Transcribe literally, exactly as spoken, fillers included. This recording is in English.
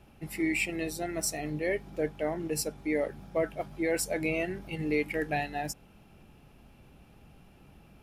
When Confucianism ascended, the term disappeared, but appears again in later dynasties.